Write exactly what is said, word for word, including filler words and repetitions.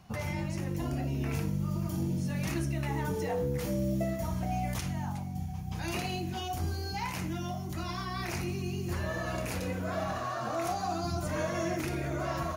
Band's to accompany you, so you're just gonna have to accompany yourself. I ain't gonna let nobody turn me around.